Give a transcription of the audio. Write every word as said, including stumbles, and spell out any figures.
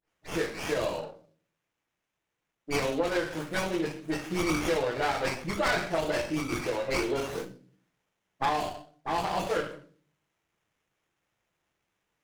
shit show. You know, whether it's for filming this, this T V show or not, like, you gotta tell that T V show, hey, listen, I'll, I'll, I'll start